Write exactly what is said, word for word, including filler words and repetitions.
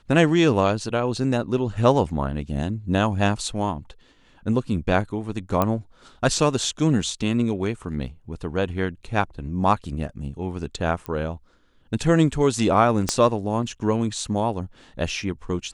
Then I realized that I was in that little hell of mine again, now half swamped. And looking back over the gunwale, I saw the schooner standing away from me, with the red-haired captain mocking at me over the taffrail, and turning towards the island saw the launch growing smaller as she approached